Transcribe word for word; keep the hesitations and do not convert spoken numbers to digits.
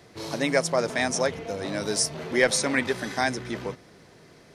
I think that's why the fans like it, though. You know, there's, we have so many different kinds of people.